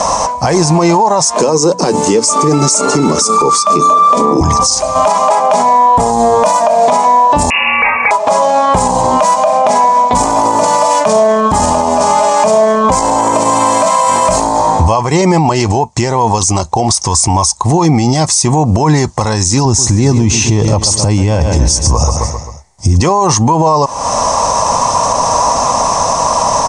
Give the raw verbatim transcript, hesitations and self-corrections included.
а из моего рассказа о девственности московских улиц. Во время моего первого знакомства с Москвой меня всего более поразило следующее обстоятельство. Идешь, бывало,